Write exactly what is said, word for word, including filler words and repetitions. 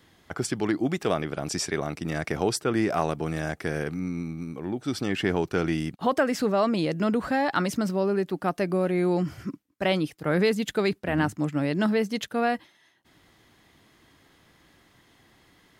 Ako ste boli ubytovaní v rámci Srí Lanky? Nejaké hostely alebo nejaké mm, luxusnejšie hotely? Hotely sú veľmi jednoduché a my sme zvolili tú kategóriu pre nich trojhviezdičkových, pre nás možno jednohviezdičkové.